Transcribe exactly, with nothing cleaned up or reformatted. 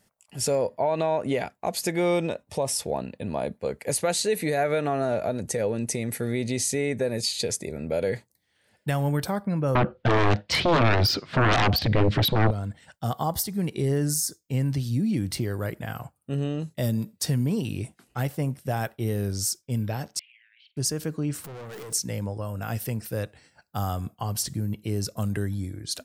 So all in all, yeah, Obstagoon plus one in my book. Especially if you have it on a on a Tailwind team for V G C, then it's just even better. Now, when we're talking about uh, tiers for Obstagoon for Smogon, uh, Obstagoon is in the U U tier right now. Mm-hmm. And to me, I think that is in that tier specifically for its name alone. I think that um, Obstagoon is underused.